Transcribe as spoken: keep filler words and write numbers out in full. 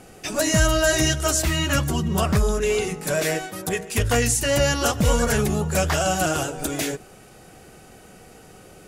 حبيالله قسمين قد معوني كره بدك قيسي لقوري وكغابي